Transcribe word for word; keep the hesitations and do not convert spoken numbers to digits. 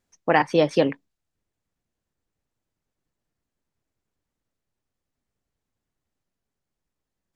por así decirlo.